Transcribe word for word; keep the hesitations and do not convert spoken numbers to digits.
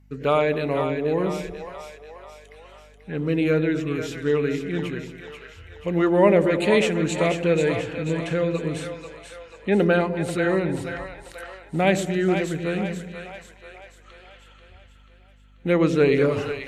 who died in our wars, and many others who were severely injured. When we were on our vacation, we stopped at a, a motel that was in the mountains there, and nice view and everything. There was a uh,